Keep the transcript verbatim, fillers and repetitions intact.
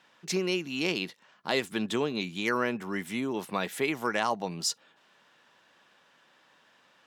nineteen eighty-eight, I have been doing a year-end review of my favorite albums.